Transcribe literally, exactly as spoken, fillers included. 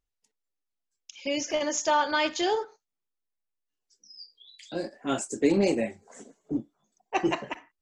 Who's going to start, Nigel? Oh, it has to be me then.